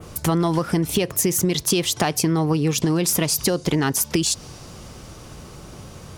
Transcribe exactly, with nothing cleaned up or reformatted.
Новых инфекций и смертей в штате Новый Южный Уэльс растет тринадцать тысяч.